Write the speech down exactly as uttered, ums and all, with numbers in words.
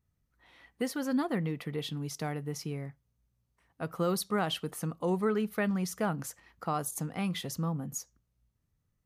This was another new tradition we started this year. A close brush with some overly friendly skunks caused some anxious moments.